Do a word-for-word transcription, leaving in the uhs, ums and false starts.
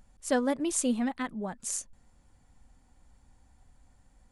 So let me see him at once.